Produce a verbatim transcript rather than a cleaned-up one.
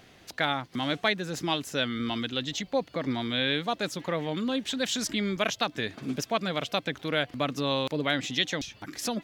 Mamy pajdę ze smalcem, mamy dla dzieci popcorn, mamy watę cukrową, no i przede wszystkim warsztaty, bezpłatne warsztaty, które bardzo podobają się dzieciom. Są